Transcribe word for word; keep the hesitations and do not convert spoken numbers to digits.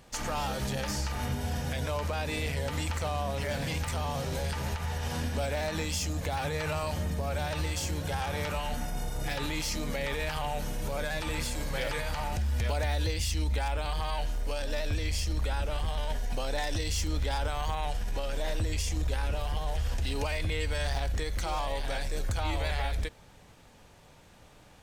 Projects, ain't nobody hear me calling, hear me calling. But at least you got it on, but at least you got it on. At least you made it home, but at least you made yeah. it home. Yeah. But at least you got a home, but at least you got a home. But at least you got a home, but at least you got a home. You ain't even have to call back, to call even have to